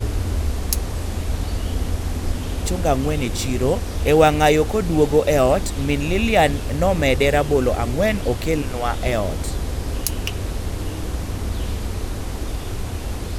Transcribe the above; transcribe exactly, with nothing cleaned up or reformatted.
Tung ang'wen e chiro. E wang'ayo koduogo e ot, min Lilian nomede rabolo ang'wen okelnwa e ot.